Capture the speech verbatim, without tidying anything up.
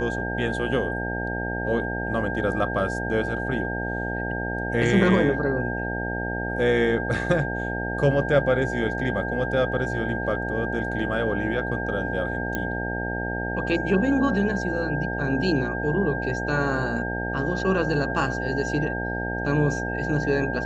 pienso yo. O, no, mentiras, La Paz debe ser frío. Es una buena pregunta. Eh, ¿Cómo te ha parecido el clima? ¿Cómo te ha parecido el impacto del clima de Bolivia contra el de Argentina? Ok, yo vengo de una ciudad andina, Oruro, que está a dos horas de La Paz, es decir, estamos, es una ciudad emplazada